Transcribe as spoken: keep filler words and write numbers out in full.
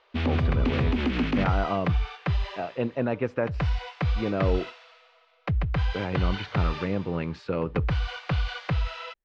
ultimately. Yeah, um, uh, and and I guess that's, you know, uh, you know, I'm just kind of rambling. So the